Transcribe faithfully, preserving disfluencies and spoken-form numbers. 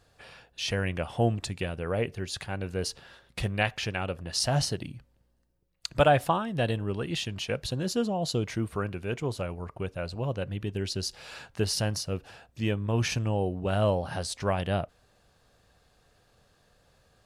sharing a home together, right? There's kind of this connection out of necessity. But I find that in relationships, and this is also true for individuals I work with as well, that maybe there's this, this sense of the emotional well has dried up.